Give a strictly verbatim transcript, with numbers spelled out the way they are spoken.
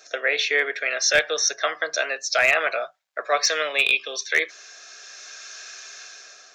the ratio between a circle's circumference and its diameter approximately equals three